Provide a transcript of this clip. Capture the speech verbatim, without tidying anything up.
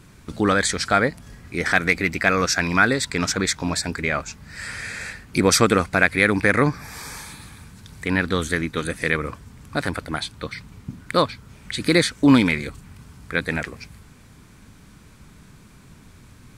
el culo a ver si os cabe y dejar de criticar a los animales que no sabéis cómo están criados. Y vosotros, para criar un perro, tener dos deditos de cerebro. No hacen falta más, dos. Dos. Si quieres, uno y medio, pero tenerlos.